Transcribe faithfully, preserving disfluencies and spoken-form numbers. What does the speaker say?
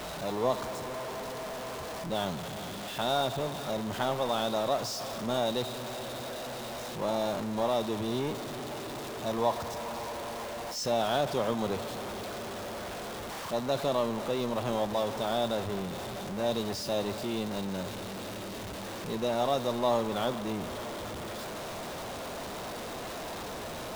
الوقت. نعم. حافظ المحافظة على رأس مالك، والمراد به الوقت ساعات عمرك. قد ذكر ابن القيم رحمه الله تعالى في مدارج السالكين أن إذا أراد الله بالعبد